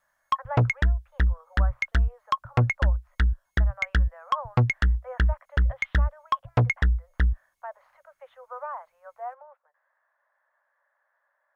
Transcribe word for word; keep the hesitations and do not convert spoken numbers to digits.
And like real people who are slaves of common thoughts that are not even their own, they affected a shadowy independence by the superficial variety of their movement.